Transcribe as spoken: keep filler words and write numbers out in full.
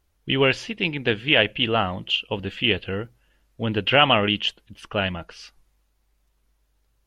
We were sitting in the V I P lounge of the theatre when the drama reached its climax.